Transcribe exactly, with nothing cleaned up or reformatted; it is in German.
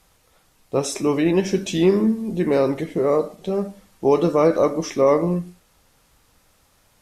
Das slowenische Team, dem er angehörte, wurde weit abgeschlagen.